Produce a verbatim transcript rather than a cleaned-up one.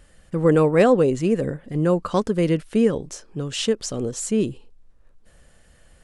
There were no railways either, and no cultivated fields, no ships on the sea.